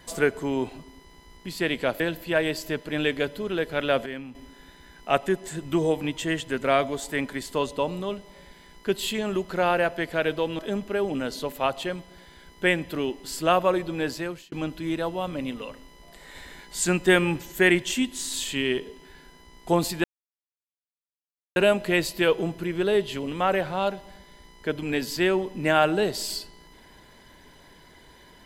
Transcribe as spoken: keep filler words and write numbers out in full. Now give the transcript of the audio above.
Cu Biserica Philadelphia este prin legăturile care le avem atât duhovnicești de dragoste în Hristos Domnul, cât și în lucrarea pe care Domnul împreună să o facem pentru slava lui Dumnezeu și mântuirea oamenilor. Suntem fericiți și considerăm că este un privilegiu, un mare har că Dumnezeu ne-a ales